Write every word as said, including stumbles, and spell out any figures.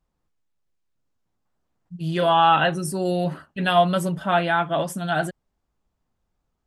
Ja, also so, genau, immer so ein paar Jahre auseinander. Also